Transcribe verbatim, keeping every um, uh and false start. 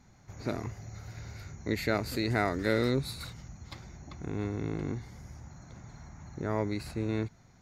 So we shall see how it goes. Um, y'all be seeing.